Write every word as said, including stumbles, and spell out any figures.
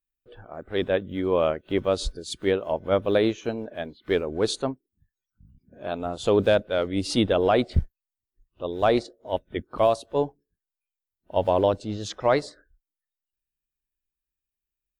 I pray that you uh, give us the spirit of revelation and spirit of wisdom, and uh, so that uh, we see the light, the light of the gospel of our Lord Jesus Christ,